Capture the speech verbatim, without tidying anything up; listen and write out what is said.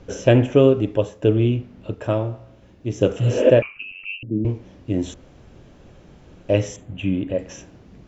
The central depository account is the first step in S G X.